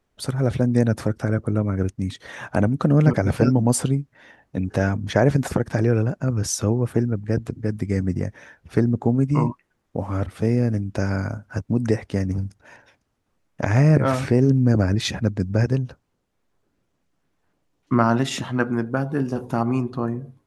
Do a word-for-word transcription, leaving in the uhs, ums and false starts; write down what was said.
بصراحة الأفلام دي أنا اتفرجت عليها كلها ما عجبتنيش. أنا ممكن أقول لك على فيلم مصري. أنت مش عارف أنت اتفرجت عليه ولا لأ، بس هو فيلم بجد بجد جامد يعني. فيلم كوميدي، اه. وحرفيا أنت هتموت ضحك يعني. عارف اه. فيلم معلش إحنا بنتبهدل؟ معلش احنا بنتبهدل، ده بتاع مين طيب؟